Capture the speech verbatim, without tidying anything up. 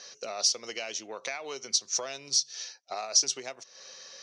uh, some of the guys you work out with and some friends. Uh, since we have a